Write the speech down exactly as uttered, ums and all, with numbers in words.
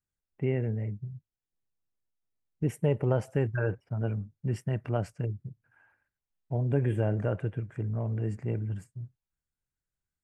Diğeri neydi? Disney Plus'taydı, evet, sanırım. Disney Plus'taydı. Onda güzeldi, Atatürk filmi. Onu da izleyebilirsin.